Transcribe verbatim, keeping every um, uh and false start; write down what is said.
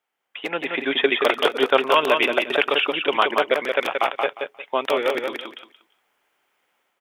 Pieno di fiducia di qualcosa, ritornò alla villa e cercò subito Magda per metterla a parte di quanto aveva veduto.